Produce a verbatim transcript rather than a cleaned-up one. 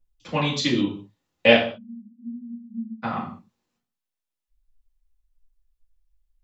twenty-two at um,